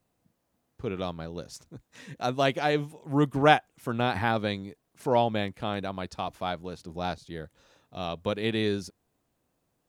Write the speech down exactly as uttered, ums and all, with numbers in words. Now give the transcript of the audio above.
put it on my list. Like, I regret for not having For All Mankind on my top five list of last year. Uh, but it is